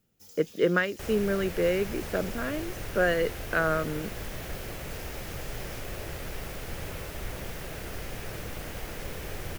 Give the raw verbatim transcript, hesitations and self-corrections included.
It it might seem really big sometimes, but, um